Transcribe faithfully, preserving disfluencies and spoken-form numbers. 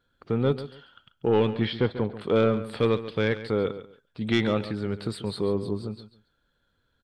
gegründet. Und die Stiftung äh, fördert Projekte, die gegen Antisemitismus oder so sind.